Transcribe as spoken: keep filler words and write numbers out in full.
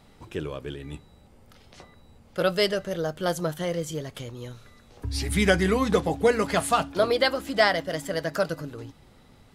che lo avveleni. Provvedo per la plasmaferesi e la chemio. Si fida di lui dopo quello che ha fatto? Non mi devo fidare per essere d'accordo con lui.